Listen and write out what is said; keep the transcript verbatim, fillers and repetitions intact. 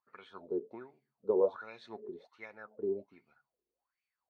representatiu de l'església cristiana primitiva.